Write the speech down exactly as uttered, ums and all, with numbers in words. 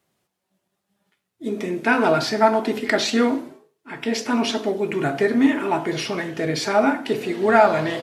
Intentada la seva notificació, aquesta no s'ha pogut dur a terme a la persona interessada que figura a l'annex.